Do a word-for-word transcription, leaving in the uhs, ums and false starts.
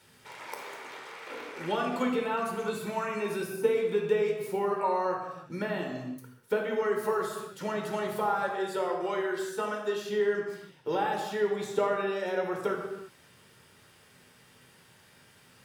One quick announcement this morning is a save the date for our men. February first, twenty twenty-five is our Warriors Summit this year. Last year we started it at over thirty